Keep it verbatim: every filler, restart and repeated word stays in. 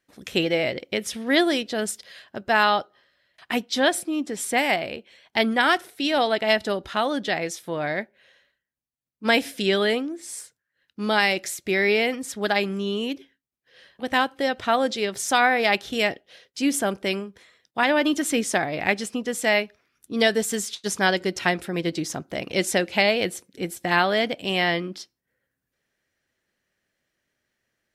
complicated. It's really just about, I just need to say and not feel like I have to apologize for my feelings, my experience, what I need, without the apology of, sorry, I can't do something. Why do I need to say sorry? I just need to say, you know, this is just not a good time for me to do something. It's okay. It's it's valid. And